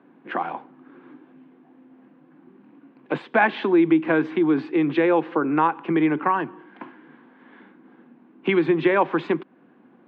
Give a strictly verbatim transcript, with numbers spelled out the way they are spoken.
trial. Especially because he was in jail for not committing a crime. He was in jail for simply